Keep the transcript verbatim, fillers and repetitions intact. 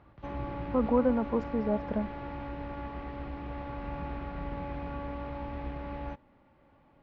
Погода на послезавтра.